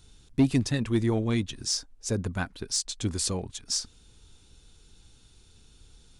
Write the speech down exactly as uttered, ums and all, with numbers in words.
"Be content with your wages," said the Baptist to the soldiers.